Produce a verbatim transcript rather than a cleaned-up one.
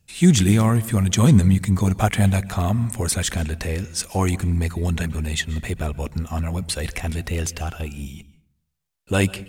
hugely, or if you want to join them, you can go to patreon.com forward slash Candlelit Tales, or you can make a one-time donation on the PayPal button on our website, candlelit tales dot I E. Like,